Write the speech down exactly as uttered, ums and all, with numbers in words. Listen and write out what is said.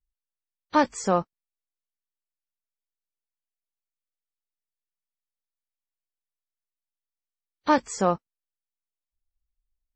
Pazzo. Pazzo.